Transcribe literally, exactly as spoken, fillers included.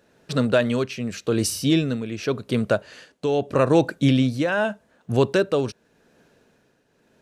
да, не очень, что ли, сильным или еще каким-то, то пророк Илия, вот это уже